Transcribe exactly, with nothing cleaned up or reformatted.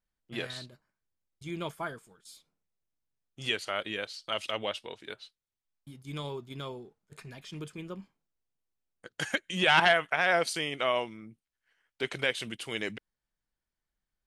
Yes. And do you know Fire Force? Yes, I yes I've I watched both. Yes. Do you know do you know the connection between them? Yeah, I have I have seen um the connection between it.